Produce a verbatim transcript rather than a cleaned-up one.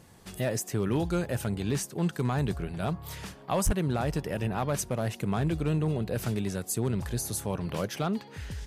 Er ist Theologe, Evangelist und Gemeindegründer. Außerdem leitet er den Arbeitsbereich Gemeindegründung und Evangelisation im Christusforum Deutschland.